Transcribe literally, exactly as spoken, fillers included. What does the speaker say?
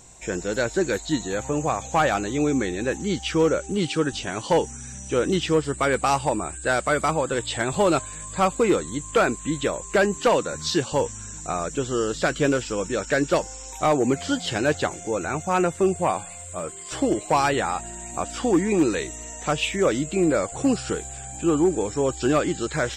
选择在这个季节分化花芽呢，因为每年的立秋的立秋的前后，就立秋是八月八号嘛，在八月八号这个前后呢，它会有一段比较干燥的气候啊、呃，就是夏天的时候比较干燥啊、呃。我们之前呢讲过，兰花呢分化呃簇花芽啊、簇韵蕾，它需要一定的控水，就是如果说只要一直太